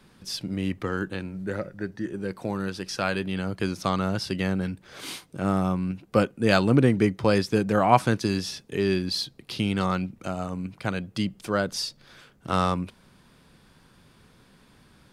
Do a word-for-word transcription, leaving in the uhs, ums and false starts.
It's me, Bert, and the the, the corner is excited, you know, because it's on us again. And um, but yeah, limiting big plays. The, their offense is is keen on um, kind of deep threats. Um,